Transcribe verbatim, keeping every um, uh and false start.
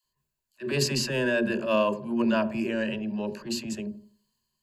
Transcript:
They're basically saying that uh, we will not be airing any more preseason